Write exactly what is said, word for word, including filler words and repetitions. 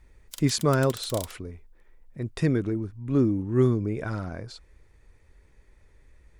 He smiled softly and timidly with blue, rheumy eyes.